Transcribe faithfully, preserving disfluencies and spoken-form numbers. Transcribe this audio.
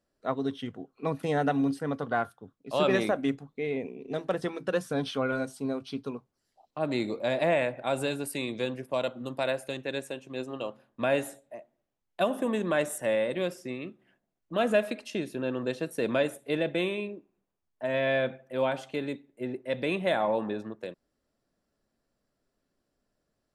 algo do tipo. Não tem nada muito cinematográfico. Isso Ó, eu queria amigo, saber, porque não me pareceu muito interessante olhando assim, né, o título. amigo, é, é, às vezes assim, vendo de fora não parece tão interessante mesmo, não. Mas é, é um filme mais sério, assim, mas é fictício, né? Não deixa de ser. Mas ele é bem. É, eu acho que ele, ele é bem real ao mesmo tempo.